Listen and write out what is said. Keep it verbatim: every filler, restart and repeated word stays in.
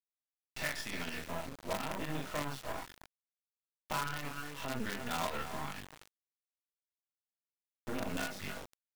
texting on your phone while in the crosswalk. five hundred dollars fine. We're going nuts here.